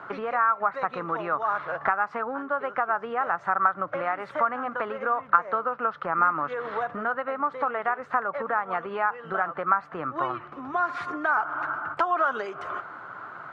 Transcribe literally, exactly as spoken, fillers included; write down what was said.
diera agua hasta que murió. Cada segundo de cada día las armas nucleares ponen en peligro a todos los que amamos. No debemos tolerar esta locura, añadía, durante más tiempo.